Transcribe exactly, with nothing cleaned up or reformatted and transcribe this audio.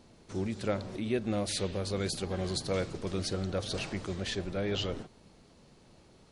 Pół litra i jedna osoba zarejestrowana została jako potencjalny dawca szpiku. Mi się wydaje, że